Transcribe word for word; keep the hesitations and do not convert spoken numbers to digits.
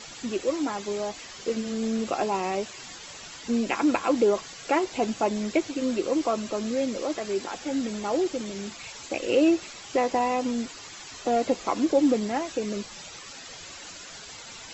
giữa mà vừa um, gọi là đảm bảo được các thành phần chất dinh dưỡng còn còn nguyên nữa. Tại vì bản thân mình nấu thì mình sẽ ra ra uh, thực phẩm của mình á thì mình